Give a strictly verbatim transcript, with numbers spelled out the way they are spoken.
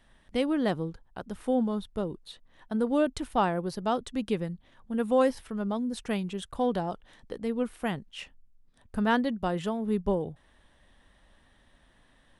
They were levelled at the foremost boats, and the word to fire was about to be given when a voice from among the strangers called out that they were French, commanded by Jean Ribault.